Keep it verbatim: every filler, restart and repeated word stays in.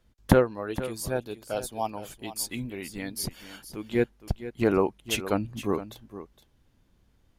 Turmeric is added as one of its ingredients to get yellow chicken broth.